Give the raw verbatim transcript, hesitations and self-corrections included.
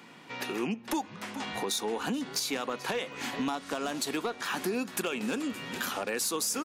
듬뿍 고소한 치아바타에 맛깔난 재료가 가득 들어있는 카레 소스.